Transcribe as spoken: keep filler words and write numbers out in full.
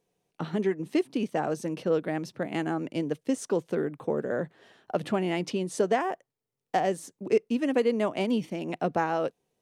one hundred fifty thousand kilograms per annum in the fiscal third quarter of twenty nineteen. So that, as even if I didn't know anything about